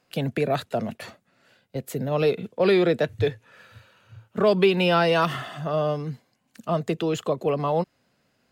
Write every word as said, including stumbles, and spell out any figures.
pirahtanut. Että sinne oli, oli yritetty Robinia ja ähm, Antti Tuiskoa kuulemma